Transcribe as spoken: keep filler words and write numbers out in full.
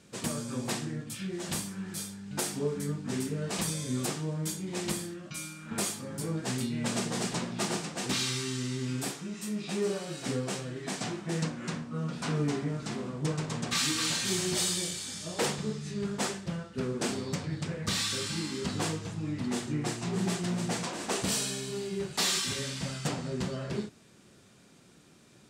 Quando senti, voglio pigliarti io tuoi, quando ti niente. E se ci rasgavare perché non sto io solo guardando di ho funzionato proprio per io sono fluido di tu. Io so che